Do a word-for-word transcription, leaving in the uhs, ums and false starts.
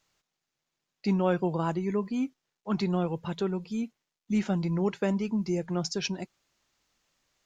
Die Neuroradiologie und die Neuropathologie liefern die notwendigen diagnostischen Erkenntnisse.